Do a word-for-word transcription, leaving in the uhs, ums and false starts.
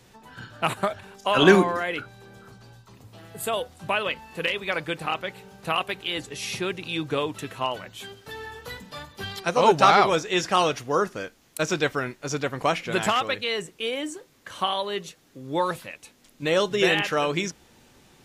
Alrighty. So, by the way, today we got a good topic. Topic is, should you go to college? I thought oh, the topic wow. was, is college worth it? That's a different That's a different question, The actually. topic is, is college worth it? Nailed the that, intro. He's